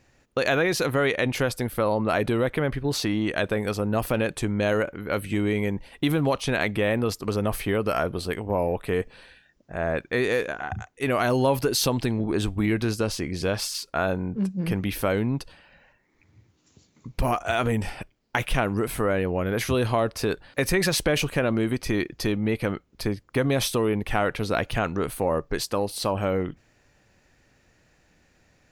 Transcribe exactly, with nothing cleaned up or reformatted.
like I think it's a very interesting film that I do recommend people see. I think there's enough in it to merit a viewing, and even watching it again, there was enough here that I was like, wow, okay. Uh, it, it, you know, I love that something as weird as this exists and mm-hmm. can be found. But I mean, I can't root for anyone, and it's really hard to. It takes a special kind of movie to to make a to give me a story and characters that I can't root for, but still somehow